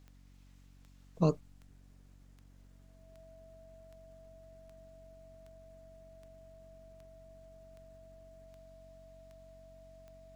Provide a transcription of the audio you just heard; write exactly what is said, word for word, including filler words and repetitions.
막